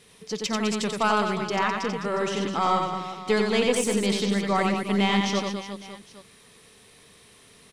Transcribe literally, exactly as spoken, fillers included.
attorneys to file a redacted version of their latest submission regarding financial